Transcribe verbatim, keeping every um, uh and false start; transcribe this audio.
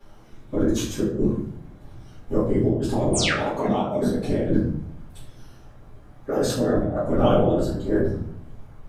But it's true. You know, people always talk about back when I was a kid. I swear, back when I was a kid,